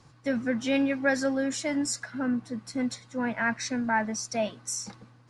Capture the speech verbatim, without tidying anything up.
The Virginia resolutions come to tempt joint action by the states.